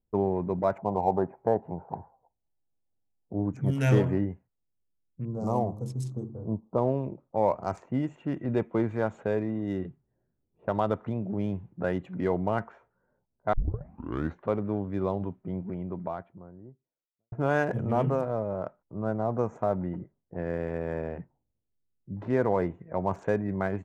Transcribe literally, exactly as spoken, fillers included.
do, do Batman do Robert Pattinson, o último que teve Não, aí. não, Não? nunca assisti, cara. Então, ó, assiste e depois vê a série chamada Pinguim, da H B O Max. A história do vilão do Pinguim do Batman ali. Não é Uhum. nada, não é nada, sabe, é, de herói. É uma série mais